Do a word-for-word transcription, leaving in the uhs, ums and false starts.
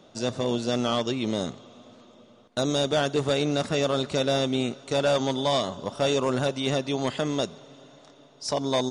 فوزا عظيما. أما بعد، فإن خير الكلام كلام الله، وخير الهدي هدي محمد صلى الله